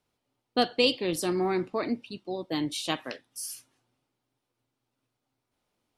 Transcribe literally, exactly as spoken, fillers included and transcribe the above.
But bakers are more important people than shepherds.